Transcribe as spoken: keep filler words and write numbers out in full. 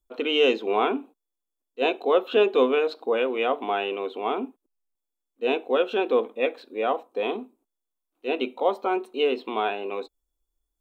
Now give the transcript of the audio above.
three here is one. Then coefficient of x squared, we have minus one. Then coefficient of x, we have ten. Then the constant here is minus